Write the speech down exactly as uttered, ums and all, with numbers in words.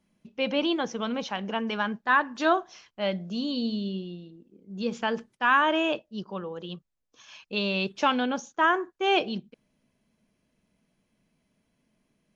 Il peperino secondo me c'ha il grande vantaggio eh, di, di esaltare i colori. E ciò nonostante il